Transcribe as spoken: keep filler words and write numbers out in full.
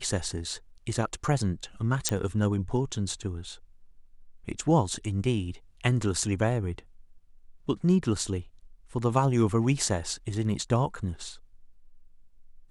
excesses is at present a matter of no importance to us. It was, indeed, endlessly varied, but needlessly, for the value of a recess is in its darkness.